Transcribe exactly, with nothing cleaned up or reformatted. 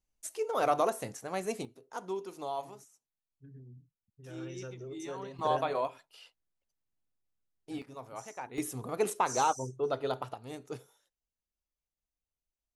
que não eram adolescentes, né? Mas enfim, adultos novos Uhum. Jovens que adultos viviam ali em Nova entrando. York. E Nova York é caríssimo. Como é que eles pagavam todo aquele apartamento?